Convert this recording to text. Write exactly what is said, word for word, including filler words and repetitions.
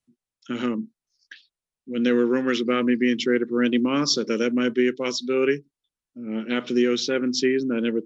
Um, when there were rumors about me being traded for Randy Moss, I thought that might be a possibility. Uh, after the oh seven season, I never